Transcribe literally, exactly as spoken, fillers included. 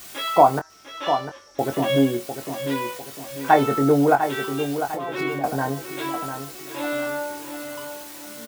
ก่อนนะก่อนนะปกติดีปกติดีปกติดีใครจะไปรู้ล่ะใครจะไปรู้ล่ะใครจะไปรู้แบบนั้นแบบนั้น